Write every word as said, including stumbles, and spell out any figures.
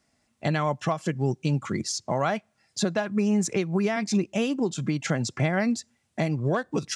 and our profit will increase, all right? So that means if we actually able to be transparent and work with